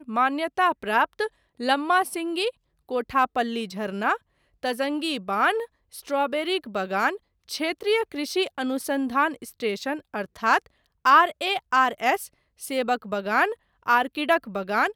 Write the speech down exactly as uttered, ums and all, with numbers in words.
मान्यता प्राप्त लम्मासिंगी, कोठापल्ली झरना, तजंगी बान्ह, स्ट्रॉबेरीक बगान, क्षेत्रीय कृषि अनुसन्धान स्टेशन अर्थात आर ए आर एस, सेबक बगान, आर्किडक बगान